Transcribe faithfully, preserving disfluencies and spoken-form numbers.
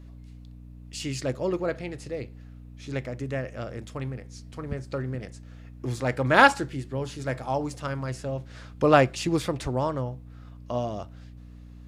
she's like, oh, look what I painted today. She's like, I did that uh, in twenty minutes, twenty minutes, thirty minutes. It was like a masterpiece, bro. She's like, I always time myself. But like, she was from Toronto. Uh,